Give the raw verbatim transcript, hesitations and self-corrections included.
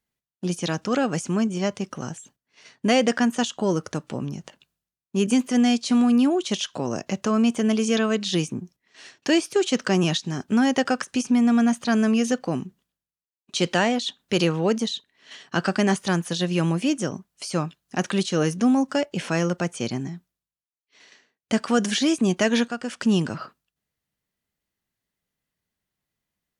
Литература, восьмой-девятый класс. Да и до конца школы кто помнит. Единственное, чему не учит школа, это уметь анализировать жизнь. То есть учит, конечно, но это как с письменным иностранным языком. Читаешь, переводишь, а как иностранца живьем увидел, все, отключилась думалка и файлы потеряны. Так вот, в жизни так же, как и в книгах.